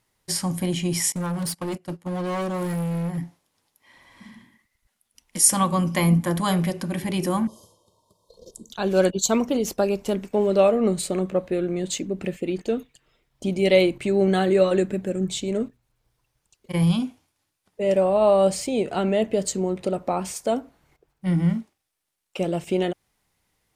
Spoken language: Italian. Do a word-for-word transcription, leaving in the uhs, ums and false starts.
Sono felicissima con spaghetto al pomodoro e, e sono contenta. Tu hai un piatto preferito? Allora, diciamo che gli spaghetti al pomodoro non sono proprio il mio cibo preferito. Ti direi più un aglio, olio e peperoncino. Ok. Però sì, a me piace molto la pasta, Mhm. che alla fine